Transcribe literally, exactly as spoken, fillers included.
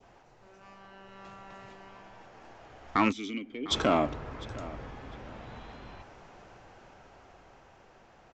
Answers in a postcard.